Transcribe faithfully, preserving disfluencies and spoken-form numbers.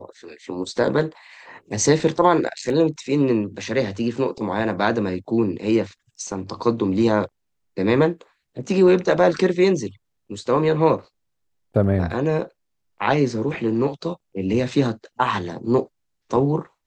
في في المستقبل اسافر طبعا. خلينا متفقين ان البشريه هتيجي في نقطه معينه بعد ما يكون هي في احسن تقدم ليها تماما، هتيجي ويبدا بقى الكيرف ينزل، مستواهم ينهار. تمام. فانا عايز اروح للنقطه اللي هي فيها اعلى نقطه تطور